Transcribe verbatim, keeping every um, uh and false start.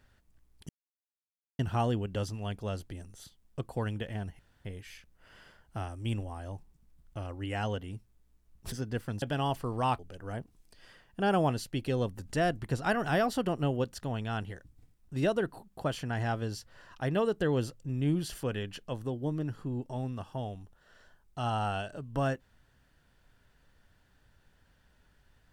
in Hollywood doesn't like lesbians, according to Anne Heche. Uh, meanwhile, uh, reality is a difference. I've been off her rock a bit, right? And I don't want to speak ill of the dead because I don't. I also don't know what's going on here. The other qu- question I have is, I know that there was news footage of the woman who owned the home, uh, but